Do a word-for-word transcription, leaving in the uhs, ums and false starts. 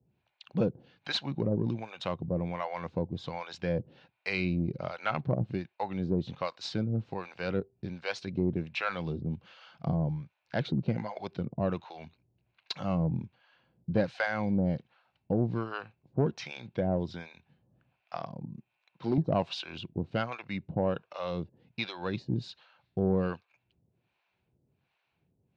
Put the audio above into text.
But this week, what I really want to talk about and what I want to focus on is that a uh, nonprofit organization called the Center for Inve- Investigative Journalism um, actually came out with an article um, that found that over fourteen thousand um, police officers were found to be part of either racist or